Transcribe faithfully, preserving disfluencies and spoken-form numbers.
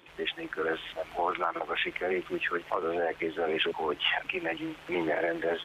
és nélkül ez nem hozná meg a sikerét, úgyhogy az az elképzelés, hogy kimegyünk minden rendezvény